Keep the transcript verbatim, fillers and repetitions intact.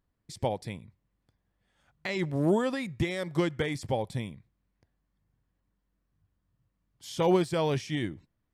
baseball team. A really damn good baseball team. So is L S U.